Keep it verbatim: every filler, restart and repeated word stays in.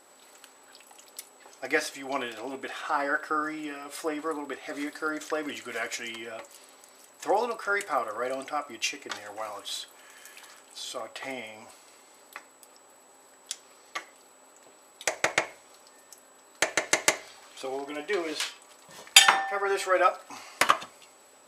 I guess if you wanted a little bit higher curry uh, flavor, a little bit heavier curry flavor, you could actually uh, throw a little curry powder right on top of your chicken there while it's sauteing. So what we're going to do is cover this right up.